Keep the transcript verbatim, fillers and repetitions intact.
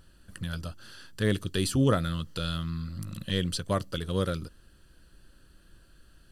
nii-öelda tegelikult ei suurenenud eelmise kvartaliga võrrelda.